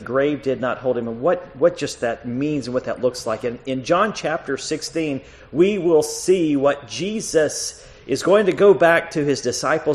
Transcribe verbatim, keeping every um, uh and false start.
grave did not hold him, and what, what just that means and what that looks like. And in John chapter sixteen, we will see what Jesus is going to go back to his disciples